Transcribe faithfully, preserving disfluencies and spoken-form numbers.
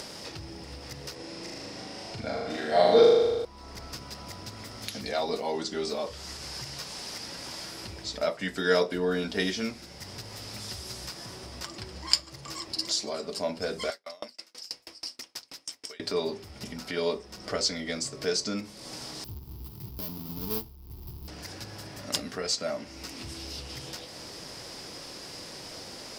And that would be your outlet. And the outlet always goes up. So after you figure out the orientation, slide the pump head back on. Wait till you can feel it pressing against the piston. And then press down.